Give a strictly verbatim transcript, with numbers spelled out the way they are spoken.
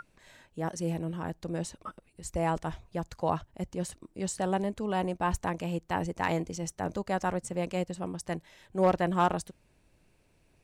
Ja siihen on haettu myös STEAlta jatkoa, että jos, jos sellainen tulee, niin päästään kehittämään sitä entisestään. Tukea tarvitsevien kehitysvammaisten nuorten harrastus